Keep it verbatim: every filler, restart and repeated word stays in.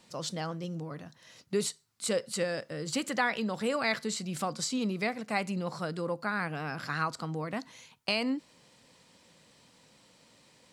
Het al snel een ding worden. Dus ze, ze uh, zitten daarin nog heel erg tussen die fantasie en die werkelijkheid die nog uh, door elkaar uh, gehaald kan worden. En